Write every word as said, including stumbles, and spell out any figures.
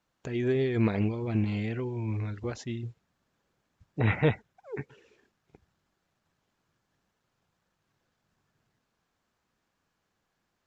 Tay de mango habanero, algo así.